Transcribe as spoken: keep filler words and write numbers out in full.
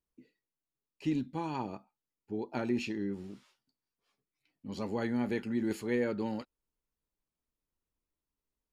qu'il part pour aller chez vous. Nous envoyons avec lui le frère dont